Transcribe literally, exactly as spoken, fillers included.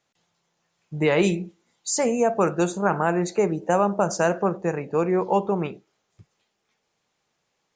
De ahí, seguía por dos ramales que evitaban pasar por territorio otomí.